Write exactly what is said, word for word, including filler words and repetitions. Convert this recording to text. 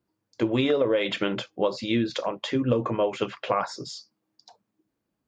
The wheel arrangement was used on two locomotive classes.